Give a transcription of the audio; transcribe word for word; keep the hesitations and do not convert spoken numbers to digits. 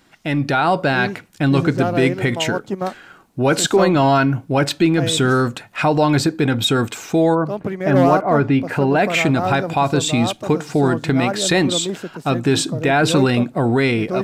and dial back and look at the big picture. What's going on? What's being observed? How long has it been observed for? And what are the collection of hypotheses put forward to make sense of this dazzling array of